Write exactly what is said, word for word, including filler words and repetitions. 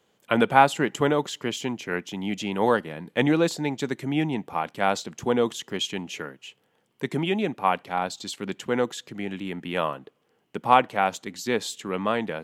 I'm the pastor at Twin Oaks Christian Church in Eugene, Oregon, and you're listening to the Communion Podcast of Twin Oaks Christian Church. The Communion Podcast is for the Twin Oaks community and beyond. The podcast exists to remind us